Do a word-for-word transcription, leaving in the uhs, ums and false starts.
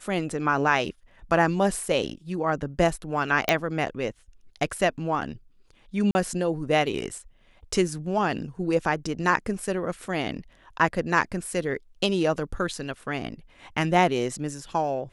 friends in my life, but I must say you are the best one I ever met with, except one. You must know who that is. 'Tis one who, if I did not consider a friend, I could not consider any other person a friend, and that is Missus Hall.